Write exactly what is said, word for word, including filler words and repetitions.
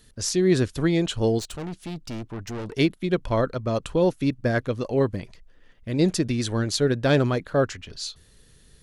A series of three-inch holes twenty feet deep were drilled eight feet apart about twelve feet back of the ore bank, and into these were inserted dynamite cartridges.